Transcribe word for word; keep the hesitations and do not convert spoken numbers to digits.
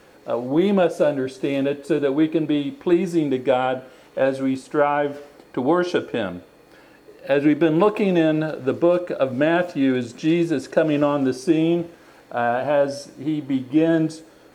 Uh, we must understand it so that we can be pleasing to God as we strive to worship Him. As we've been looking in the book of Matthew, as Jesus coming on the scene, uh, as He begins